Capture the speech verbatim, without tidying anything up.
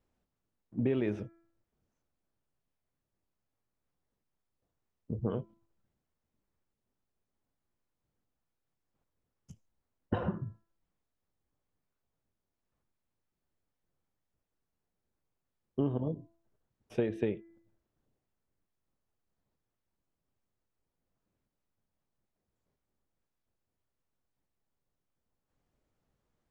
Beleza. Uhum. Uhum. Sei, sei.